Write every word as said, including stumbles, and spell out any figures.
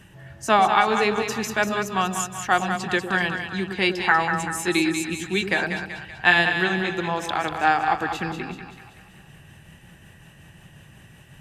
So I was able to spend those months traveling to different U K towns and cities each weekend and really made the most out of that opportunity.